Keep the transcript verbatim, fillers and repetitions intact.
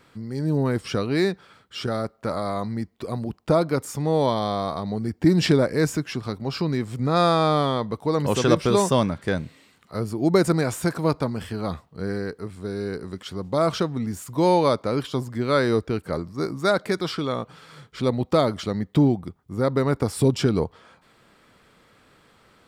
מינימום האפשרי, שהמותג עצמו, המוניטין של העסק שלך, כמו שהוא נבנה בכל המסביב שלו. או של הפרסונה, כן. אז הוא בעצם יעשה כבר את המחירה, ו- וכשאתה בא עכשיו לסגור, התאריך של הסגירה יהיה יותר קל. זה, זה הקטע של, ה- של המותג, של המיתוג, זה באמת הסוד שלו.